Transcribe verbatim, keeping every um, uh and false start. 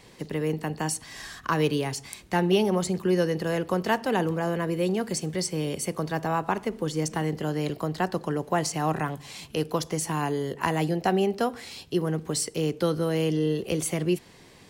se prevén tantas averías. También hemos incluido dentro del contrato el alumbrado navideño, que siempre se, se contrataba aparte, pues ya está dentro del contrato, con lo cual se ahorran eh, costes al, al ayuntamiento y bueno, pues eh, todo el, el servicio